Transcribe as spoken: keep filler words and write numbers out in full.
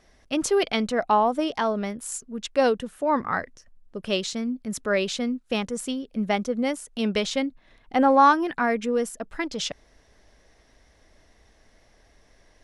Into it enter all the elements which go to form art: vocation, inspiration, fantasy, inventiveness, ambition, and a long and arduous apprenticeship.